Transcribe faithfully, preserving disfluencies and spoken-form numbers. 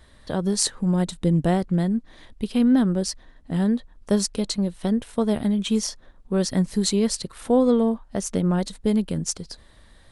Others, who might have been bad men, became members and, thus getting a vent for their energies, were as enthusiastic for the law as they might have been against it.